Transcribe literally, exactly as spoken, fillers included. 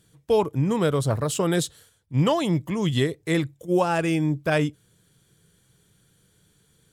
por numerosas razones, no incluye el cuarenta y